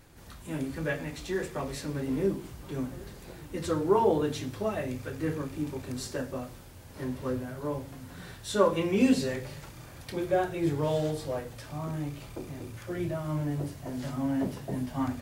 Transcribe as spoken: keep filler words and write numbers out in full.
You know, you come back next year, it's probably somebody new doing it. It's a role that you play, but different people can step up and play that role. So in music, we've got these roles like tonic and predominant and dominant and tonic.